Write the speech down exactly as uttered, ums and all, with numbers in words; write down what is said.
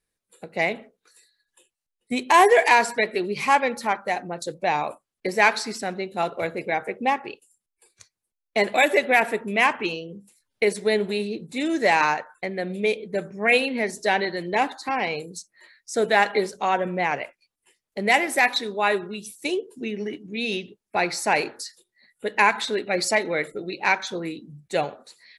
okay? The other aspect that we haven't talked that much about is actually something called orthographic mapping. And orthographic mapping is when we do that and the, the brain has done it enough times so that is automatic. And that is actually why we think we read by sight, but actually by sight words, but we actually don't.